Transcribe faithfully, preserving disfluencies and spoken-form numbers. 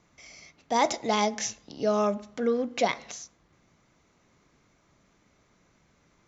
Bad legs, your blue jeans.